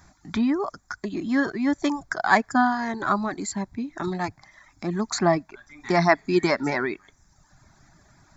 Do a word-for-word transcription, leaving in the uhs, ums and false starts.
Do you you you you think Aika and Ahmad is happy? I'm like, it looks like they're happy they're married.